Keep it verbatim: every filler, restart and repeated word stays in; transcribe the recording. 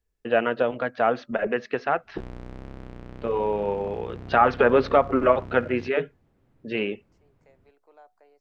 जाना चाहूंगा Charles Babbage के साथ। तो चार्ल्स बैबेज को आप लॉक कर दीजिए। जी। ठीक है, बिल्कुल आपका ये